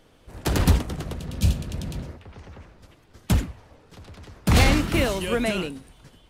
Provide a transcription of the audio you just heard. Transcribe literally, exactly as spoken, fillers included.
Ten kills You're remaining. Done.